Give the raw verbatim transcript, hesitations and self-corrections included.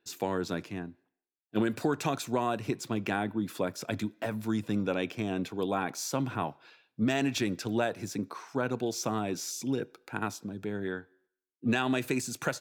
as far as I can. And when poor Tuck's rod hits my gag reflex, I do everything that I can to relax, somehow managing to let his incredible size slip past my barrier. Now my face is pressed